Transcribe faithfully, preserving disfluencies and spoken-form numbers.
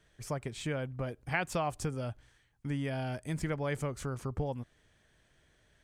like it should. But hats off to the the uh, N C double A folks for for pulling.